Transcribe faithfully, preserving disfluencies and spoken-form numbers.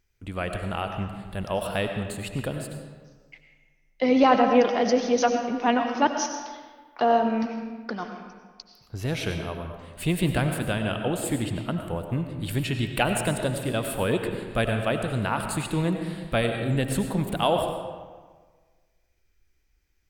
Du die weiteren Arten dann auch halten und züchten kannst? Äh, ja, da wäre, also hier ist auf jeden Fall noch Platz. Ähm, genau. Sehr schön, Aaron. Vielen, vielen Dank für deine ausführlichen Antworten. Ich wünsche dir ganz, ganz, ganz viel Erfolg bei deinen weiteren Nachzüchtungen, bei in der Zukunft auch